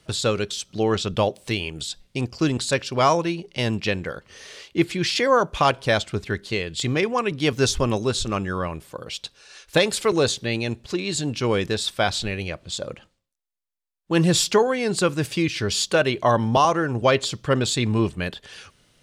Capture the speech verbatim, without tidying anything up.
episode explores adult themes, including sexuality and gender. If you share our podcast with your kids, you may want to give this one a listen on your own first. Thanks for listening, and please enjoy this fascinating episode. When historians of the future study our modern white supremacy movement,